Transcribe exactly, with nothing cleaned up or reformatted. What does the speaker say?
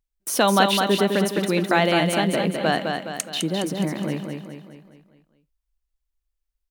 so much, so much the difference, difference between Friday and Sunday, but, but she does, she does apparently. apparently.